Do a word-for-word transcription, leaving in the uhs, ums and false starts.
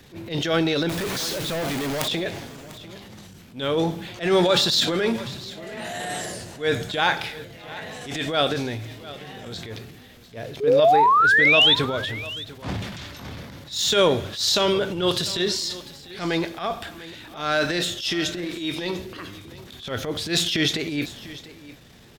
enjoying the Olympics at all? Have you been watching it? No? Anyone watch the swimming? With Jack? He did well, didn't he? That was good. Yeah, it's been lovely. It's been lovely to watch him. So, some notices coming up uh, this Tuesday evening. Sorry, folks. This Tuesday evening.